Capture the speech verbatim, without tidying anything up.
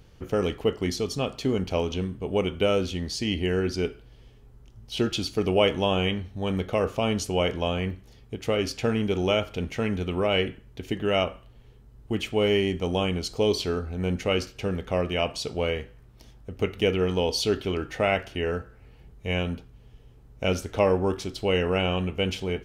fairly quickly, so it's not too intelligent, but what it does, you can see here, is it searches for the white line. When the car finds the white line, it tries turning to the left and turning to the right to figure out which way the line is closer, and then tries to turn the car the opposite way. I put together a little circular track here, and as the car works its way around, eventually it